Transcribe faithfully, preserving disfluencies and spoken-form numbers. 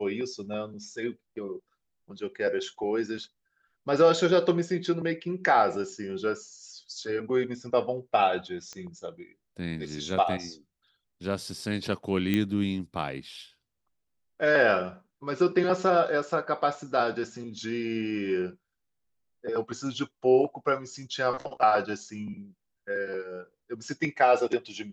foi isso, né? Eu não sei o que eu, onde eu quero as coisas. Mas eu acho que eu já estou me sentindo meio que em casa, assim. Eu já chego e me sinto à vontade, assim, sabe? Entendi. Já, tem, já se sente acolhido e em paz. É, mas eu tenho essa, essa capacidade, assim, de... Eu preciso de pouco para me sentir à vontade, assim. É, eu me sinto em casa dentro de,